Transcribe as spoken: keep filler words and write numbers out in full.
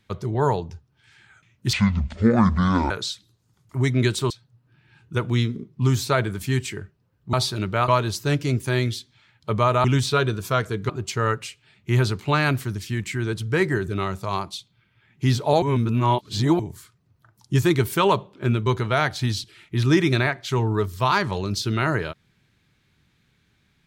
the world. You see, the point is, we can get so that we lose sight of the future. Us and about God is thinking things about us. We lose sight of the fact that God, the church, He has a plan for the future that's bigger than our thoughts. He's all. You think of Philip in the book of Acts, he's, he's leading an actual revival in Samaria.